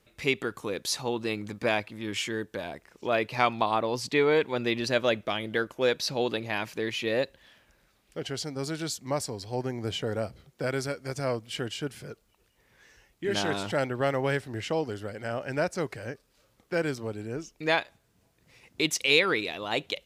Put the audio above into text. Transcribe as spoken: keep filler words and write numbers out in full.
paper clips holding the back of your shirt back, like how models do it when they just have like binder clips holding half their shit. Oh, Tristan, those are just muscles holding the shirt up. That is, a, that's how shirts should fit. Your nah. shirt's trying to run away from your shoulders right now, and that's okay. That is what it is. That it's airy. I like it.